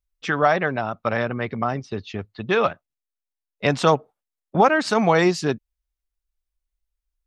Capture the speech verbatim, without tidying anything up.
you're right or not, but I had to make a mindset shift to do it. And so what are some ways that